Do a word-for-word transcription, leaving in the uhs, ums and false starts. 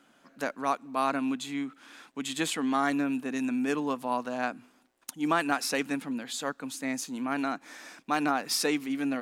that rock bottom, would you would you just remind them that in the middle of all that, you might not save them from their circumstance, and you might not might not save even their